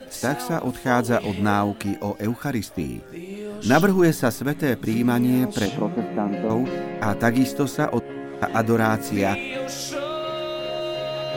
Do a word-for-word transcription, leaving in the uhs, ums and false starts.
tak sa odchádza od náuky o Eucharistii. Navrhuje sa sväté prijímanie pre protestantov a takisto sa odchádza adorácia